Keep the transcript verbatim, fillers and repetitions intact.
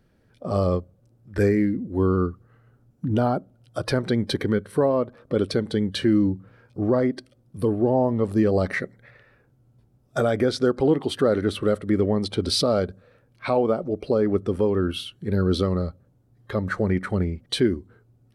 Uh, they were not attempting to commit fraud, but attempting to right the wrong of the election. And I guess their political strategists would have to be the ones to decide how that will play with the voters in Arizona come twenty twenty-two.